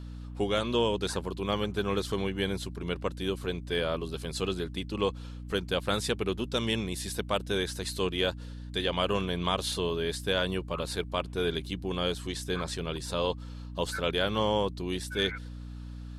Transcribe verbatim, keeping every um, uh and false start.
jugando. Desafortunadamente no les fue muy bien en su primer partido frente a los defensores del título, frente a Francia, pero tú también hiciste parte de esta historia. Te llamaron en marzo de este año para ser parte del equipo una vez fuiste nacionalizado australiano. Tuviste